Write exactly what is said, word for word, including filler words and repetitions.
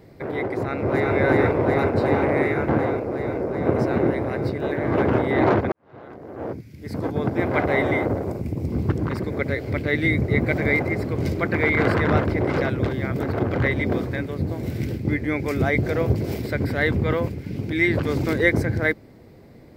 ये किसान भाई आ गया, यहाँ भाई हाथ छील रहे हैं, यहाँ भाई किसान भाई हाथ छील रहे हैं। बाकी ये इसको बोलते हैं पटैली, इसको कट पटैली एक कट गई थी, इसको पट गई है, उसके बाद खेती चालू हुई। यहाँ पे इसको पटैली बोलते हैं। दोस्तों वीडियो को लाइक करो, सब्सक्राइब करो प्लीज़ दोस्तों, एक सब्सक्राइब